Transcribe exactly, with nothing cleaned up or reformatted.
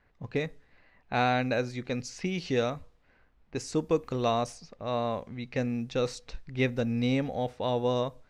Okay, and as you can see here, the super class, uh, we can just give the name of our